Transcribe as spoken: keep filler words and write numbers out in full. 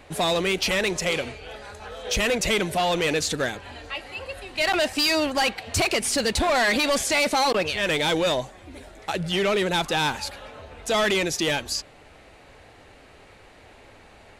Follow me, Channing Tatum. Channing Tatum followed me on Instagram. I think if you get him a few like tickets to the tour, he will stay following you. Channing, I will. Uh, you don't even have to ask. It's already in his D Ms.